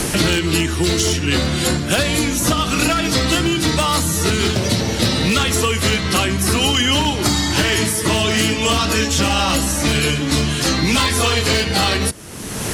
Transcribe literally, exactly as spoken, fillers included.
Mnichu uśli, hej, zagraj w te mi basy, najsoj wytańcuju, hej, swoje młode czasy, najsoj wytańcuju.